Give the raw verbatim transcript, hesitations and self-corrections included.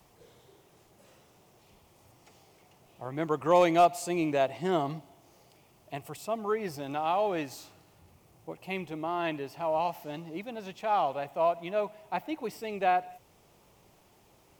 I remember growing up singing that hymn, and for some reason, I always, what came to mind is how often, even as a child, I thought, you know, I think we sing that